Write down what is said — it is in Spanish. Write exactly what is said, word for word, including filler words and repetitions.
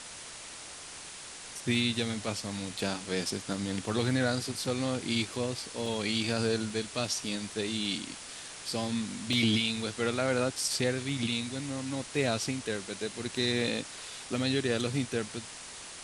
Sí, ya me pasó muchas veces también. Por lo general son son los hijos o hijas del, del paciente y son bilingües, pero la verdad ser bilingüe no, no te hace intérprete porque la mayoría de los intérpretes